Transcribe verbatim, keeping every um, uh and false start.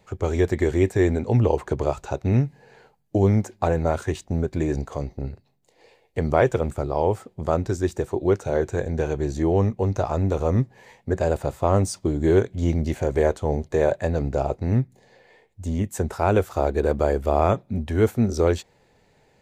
reparierte Geräte in den Umlauf gebracht hatten und alle Nachrichten mitlesen konnten. Im weiteren Verlauf wandte sich der Verurteilte in der Revision unter anderem mit einer Verfahrensrüge gegen die Verwertung der N M-Daten. Die zentrale Frage dabei war, dürfen solche